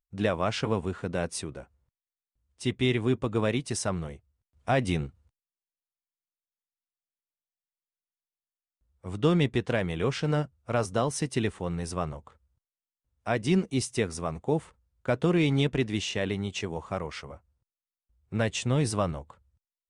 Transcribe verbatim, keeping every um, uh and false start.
для вашего выхода отсюда. Теперь вы поговорите со мной. один. В доме Петра Милешина раздался телефонный звонок. Один из тех звонков, которые не предвещали ничего хорошего. Ночной звонок.